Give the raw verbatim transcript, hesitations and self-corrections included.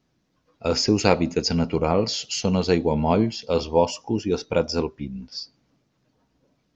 Els seus hàbitats naturals són els aiguamolls, els boscos i els prats alpins.